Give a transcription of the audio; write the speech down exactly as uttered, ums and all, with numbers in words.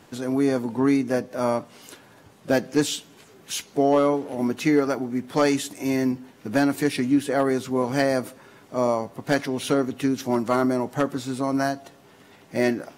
And we have agreed that uh, that this spoil or material that will be placed in the beneficial use areas will have uh, perpetual servitudes for environmental purposes on that. And